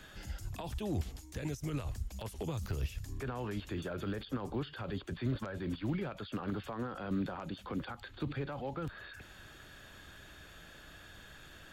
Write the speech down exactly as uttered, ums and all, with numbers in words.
Auch du, Dennis Müller aus Oberkirch. Genau richtig. Also letzten August hatte ich, beziehungsweise im Juli hat es schon angefangen, ähm, da hatte ich Kontakt zu Peter Rogge.